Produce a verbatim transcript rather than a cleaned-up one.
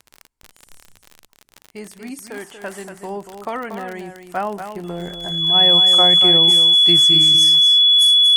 His research has involved coronary, valvular and myocardial disease.